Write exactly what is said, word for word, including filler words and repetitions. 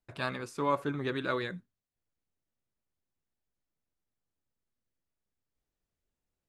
يعني بس هو فيلم جميل قوي يعني.